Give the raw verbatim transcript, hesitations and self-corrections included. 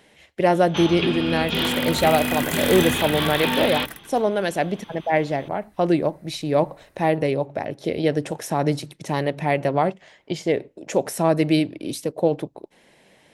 Biraz daha deri ürünler, işte eşyalar falan mesela öyle salonlar yapıyor ya. Salonda mesela bir tane berjer var. Halı yok, bir şey yok. Perde yok belki ya da çok sadecik bir tane perde var. İşte çok sade bir işte koltuk